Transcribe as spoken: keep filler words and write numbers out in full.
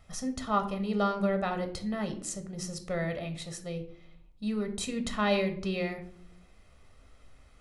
"Mustn't talk any longer about it tonight," said Missus Bird anxiously. "You are too tired, dear."